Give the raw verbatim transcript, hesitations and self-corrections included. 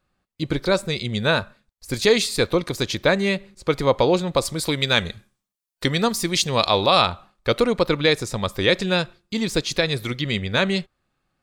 и прекрасные имена, встречающиеся только в сочетании с противоположными по смыслу именами. К именам Всевышнего Аллаха, которые употребляются самостоятельно или в сочетании с другими именами,